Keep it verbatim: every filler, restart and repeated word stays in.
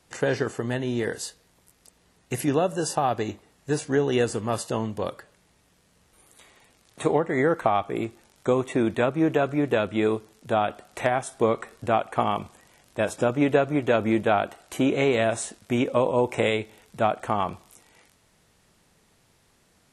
treasure for many years. If you love this hobby, this really is a must-own book. To order your copy, go to w w w dot taskbook dot com. That's w w w dot taskbook dot com.